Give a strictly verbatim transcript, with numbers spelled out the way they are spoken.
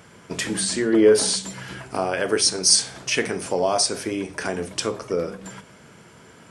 too serious uh, ever since chicken philosophy kind of took the